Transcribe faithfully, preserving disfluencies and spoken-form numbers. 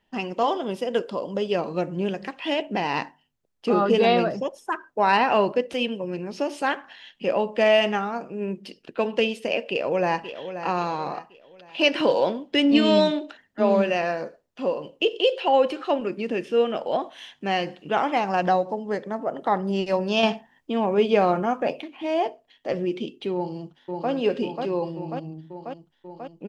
thành tốt là mình sẽ được thưởng. Bây giờ gần như là cắt hết bà, trừ Ờ khi là ghê mình vậy. xuất sắc quá, ừ cái team của mình nó xuất sắc thì ok, nó ừ, công ty sẽ kiểu là ờ, khen thưởng tuyên Ừ. dương, rồi Ừ. là thưởng ít ít thôi chứ không được như thời xưa nữa. Mà rõ ràng là đầu công việc nó vẫn còn nhiều nha, nhưng mà bây giờ nó lại cắt hết, tại vì thị trường, có nhiều thị trường